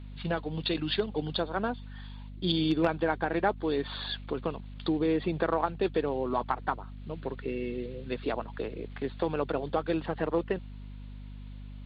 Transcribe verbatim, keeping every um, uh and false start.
China con mucha ilusión, con muchas ganas, y durante la carrera pues pues bueno, tuve ese interrogante, pero lo apartaba, ¿no? Porque decía, bueno, que, que esto me lo preguntó aquel sacerdote